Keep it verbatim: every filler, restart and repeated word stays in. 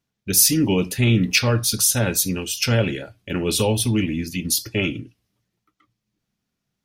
The single attained chart success in Australia and was also released in Spain.